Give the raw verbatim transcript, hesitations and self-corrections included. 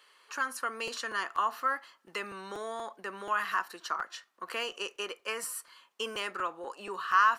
transformation I offer, the more the more I have to charge. Okay, it, it is inevitable. You have